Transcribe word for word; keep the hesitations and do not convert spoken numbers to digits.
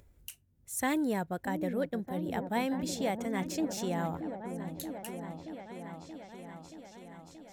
Saniya baƙa da roɗin fari a bayan bishiya tana cin ciyawa.